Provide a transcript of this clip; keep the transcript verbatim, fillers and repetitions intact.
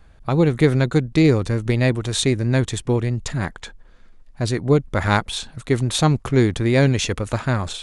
I would have given a good deal to have been able to see the notice board intact, as it would, perhaps, have given some clue to the ownership of the house.